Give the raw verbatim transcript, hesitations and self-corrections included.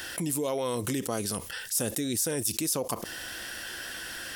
niveau anglais par exemple. C'est intéressant d'indiquer ça au cap.